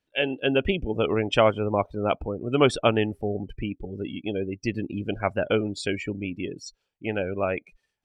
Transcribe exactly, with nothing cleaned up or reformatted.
and and the people that were in charge of the marketing at that point were the most uninformed people that, you, you know, they didn't even have their own social medias, you know, like,